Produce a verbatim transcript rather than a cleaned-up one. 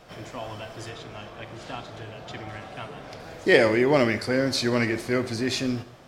control of that possession, they, they can start to do that chipping around, can't they? Yeah, well, you want to win clearance, you want to get field position,